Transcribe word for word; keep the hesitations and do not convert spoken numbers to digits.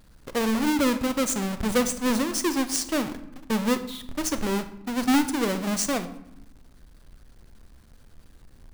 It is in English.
Orlando Brotherson possessed resources of strength of which, possibly, he was not aware himself.